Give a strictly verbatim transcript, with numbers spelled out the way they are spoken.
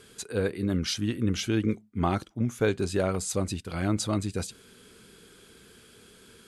äh, in, einem in einem schwierigen Marktumfeld des Jahres zwanzig dreiundzwanzig, dass die